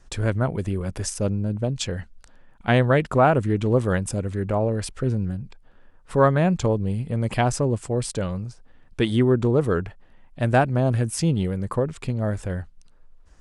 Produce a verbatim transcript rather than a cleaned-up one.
to have met with you at this sudden adventure. I am right glad of your deliverance out of your dolorous imprisonment. For a man told me, in the castle of Four Stones, that ye were delivered, and that man had seen you in the court of King Arthur.